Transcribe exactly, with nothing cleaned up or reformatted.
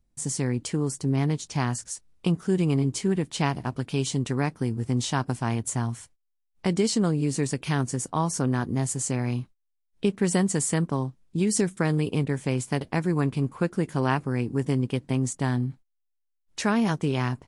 necessary tools to manage tasks, including an intuitive chat application directly within Shopify itself. Additional users' accounts is also not necessary. It presents a simple, user-friendly interface that everyone can quickly collaborate within to get things done. Try out the app.